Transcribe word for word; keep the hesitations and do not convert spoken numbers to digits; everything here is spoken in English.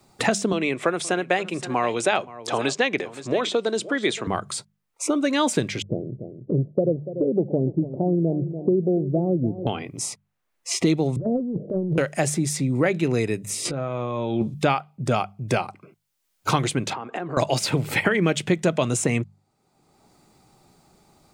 Testimony in front of Senate Banking tomorrow is out. Tone is negative, more so than his previous remarks. Something else interesting. Instead of stablecoins, he's calling them stable value coins. Stable value coins are S E C regulated, so dot, dot, dot. Congressman Tom Emmer also very much picked up on the same